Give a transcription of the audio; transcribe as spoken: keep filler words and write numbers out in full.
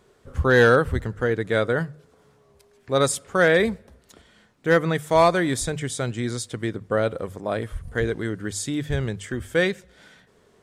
Prayer, if we can pray together. Let us pray. Dear Heavenly Father, you sent your Son Jesus to be the bread of life. Pray that we would receive him in true faith